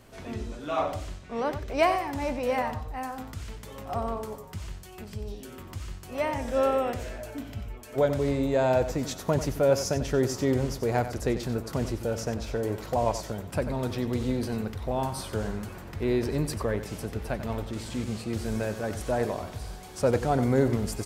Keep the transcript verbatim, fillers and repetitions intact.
Mm. Luck. Luck? Yeah, maybe, yeah. L O G. Yeah, good. When we uh, teach twenty-first century students, we have to teach in the twenty-first century classroom. Technology we use in the classroom is integrated to the technology students use in their day-to-day lives. So the kind of movements the